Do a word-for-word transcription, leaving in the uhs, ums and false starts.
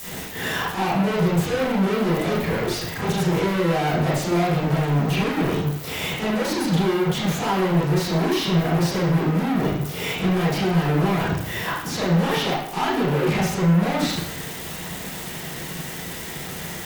Uh, more than forty million acres, which is an area that's larger than Germany. And this is due to following the dissolution of the Soviet Union in nineteen ninety-one. So Russia arguably has the most